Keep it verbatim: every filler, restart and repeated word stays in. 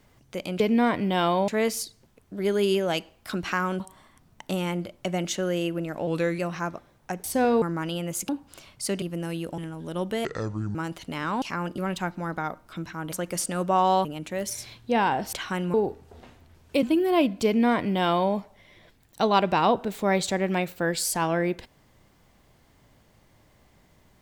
The in- did not know interest really like compound, and eventually when you're older you'll have a so more money in this account. So even though you own it a little bit every month now, count. You want to talk more about compounding? It's like a snowball interest. Yeah, ton more. A thing that I did not know a lot about before I started my first salary